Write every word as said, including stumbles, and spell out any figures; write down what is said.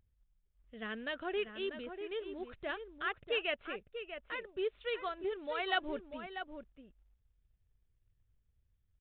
রান্নাঘরের এই বেসিনের মুখটা আটকে গেছে আর বিশ্রী গন্ধের ময়লা ভর্তি।